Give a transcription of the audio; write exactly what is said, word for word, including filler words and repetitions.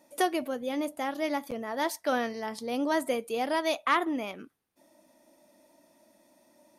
Esto que podrían estar relacionadas con las lenguas de tierra de Arnhem.